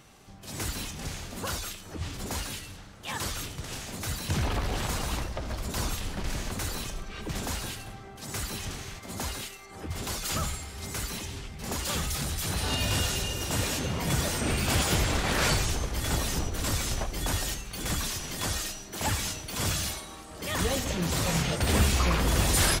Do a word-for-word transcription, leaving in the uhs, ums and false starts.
Red team's turret has been destroyed.